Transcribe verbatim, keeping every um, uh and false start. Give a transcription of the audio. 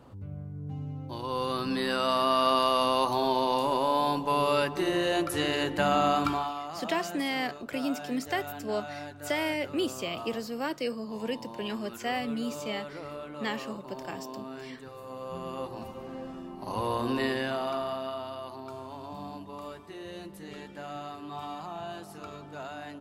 Сучасне українське мистецтво – це місія, і розвивати його, говорити про нього – це місія нашого подкасту.